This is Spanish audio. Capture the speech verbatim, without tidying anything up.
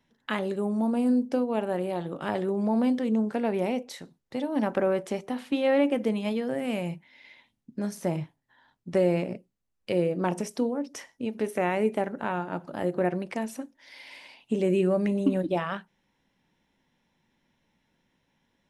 Algún momento guardaría algo, algún momento y nunca lo había hecho. Pero bueno, aproveché esta fiebre que tenía yo de, no sé, de eh, Martha Stewart y empecé a editar, a, a- a decorar mi casa y le digo a mi niño, ya,